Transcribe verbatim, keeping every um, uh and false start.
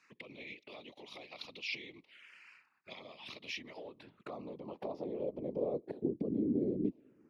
אולפני רדיו כל חי החדשים, החדשים מאוד, כאן במרכז העיר בני ברק, אולפנים